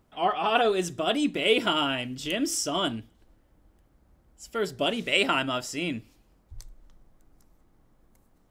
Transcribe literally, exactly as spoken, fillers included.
Our auto is Buddy Boeheim, Jim's son. It's the first Buddy Boeheim I've seen.